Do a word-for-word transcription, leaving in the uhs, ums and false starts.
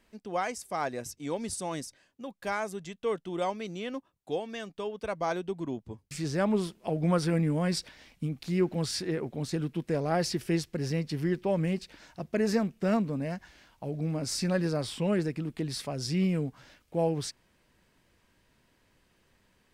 eventuais falhas e omissões no caso de tortura ao menino, comentou o trabalho do grupo. Fizemos algumas reuniões em que o Conselho, o Conselho Tutelar se fez presente virtualmente, apresentando, né, algumas sinalizações daquilo que eles faziam, qual